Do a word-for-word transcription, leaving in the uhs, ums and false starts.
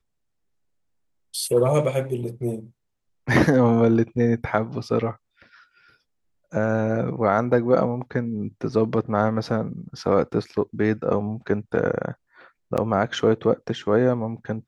الصراحة بحب الاتنين. هما الاتنين يتحبوا صراحة. آه وعندك بقى ممكن تظبط معاه مثلا سواء تسلق بيض أو ممكن ت... لو معاك شوية وقت شوية ممكن